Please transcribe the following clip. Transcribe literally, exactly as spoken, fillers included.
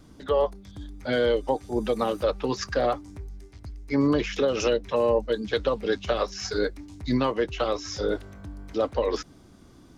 wokół Donalda Tuska i myślę, że to będzie dobry czas i nowy czas dla Polski.